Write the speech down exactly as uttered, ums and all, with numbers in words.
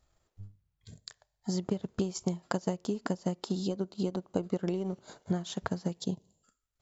сбер песня казаки казаки едут едут по берлину наши казаки